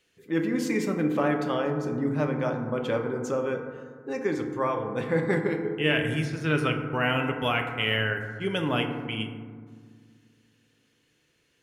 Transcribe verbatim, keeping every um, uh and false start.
If you see something five times and you haven't gotten much evidence of it, I think there's a problem there. Yeah, he says it has like brown to black hair, human-like feet.